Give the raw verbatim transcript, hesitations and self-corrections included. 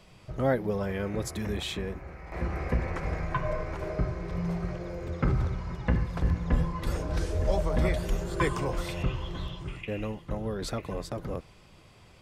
Alright, will.i.am, let's do this shit. Over here. Stay close. Yeah, no, no worries. How close? How close?